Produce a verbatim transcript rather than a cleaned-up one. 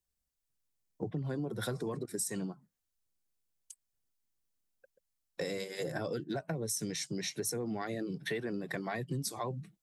اوبنهايمر دخلته برضه في السينما. أه هقول لا، بس مش مش لسبب معين غير ان كان معايا اتنين صحاب